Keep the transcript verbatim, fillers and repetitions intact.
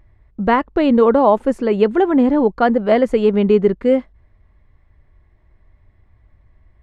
Back பெயினோட ஆபீஸ்ல எவ்வளவு நேரம் உட்கார்ந்து வேலை செய்ய வேண்டியது இருக்கு.